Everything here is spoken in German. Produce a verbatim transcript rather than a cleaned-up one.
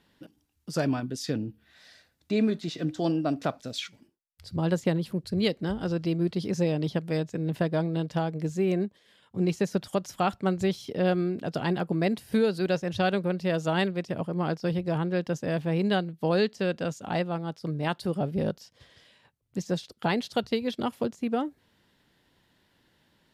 sei mal ein bisschen demütig im Ton, dann klappt das schon. Zumal das ja nicht funktioniert, ne? Also demütig ist er ja nicht, haben wir jetzt in den vergangenen Tagen gesehen. Und nichtsdestotrotz fragt man sich, ähm, also ein Argument für Söders Entscheidung könnte ja sein, wird ja auch immer als solche gehandelt, dass er verhindern wollte, dass Aiwanger zum Märtyrer wird. Ist das rein strategisch nachvollziehbar?